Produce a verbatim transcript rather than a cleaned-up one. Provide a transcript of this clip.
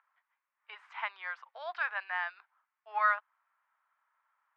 is ten years older than them, or